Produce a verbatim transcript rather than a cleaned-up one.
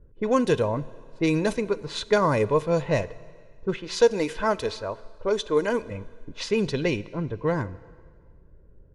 She wandered on, seeing nothing but the sky above her head, till she suddenly found herself close to an opening which seemed to lead underground.